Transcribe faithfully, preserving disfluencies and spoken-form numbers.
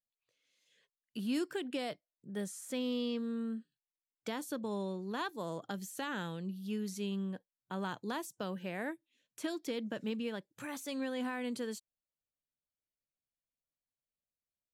You could get the same decibel level of sound using a lot less bow hair, tilted, but maybe like pressing really hard into the